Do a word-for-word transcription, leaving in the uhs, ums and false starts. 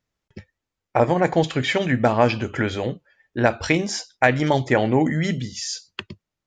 Avant la construction du barrage de Clezon, la Printz alimentait en eau huit bis.